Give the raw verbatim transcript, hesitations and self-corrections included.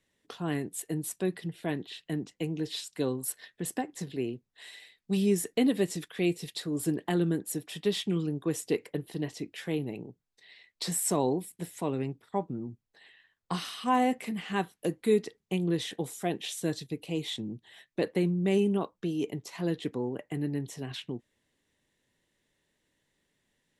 clients in spoken French and English skills, respectively. We use innovative creative tools and elements of traditional linguistic and phonetic training to solve the following problem. A hire can have a good English or French certification, but they may not be intelligible in an international